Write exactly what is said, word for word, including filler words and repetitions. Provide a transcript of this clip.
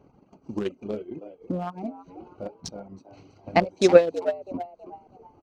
Great blue. Right. But, um, and if you were